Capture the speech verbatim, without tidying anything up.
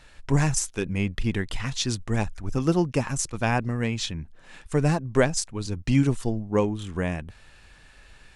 breast that made Peter catch his breath with a little gasp of admiration, for that breast was a beautiful rose red.